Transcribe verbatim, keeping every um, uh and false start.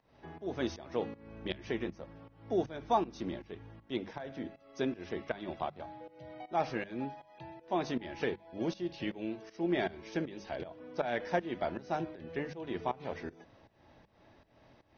部分享受免税政策，部分放弃免税并开具增值税专用发票。纳税人放弃免税无需提供书面声明材料，在开具百分之三等征收率发票时，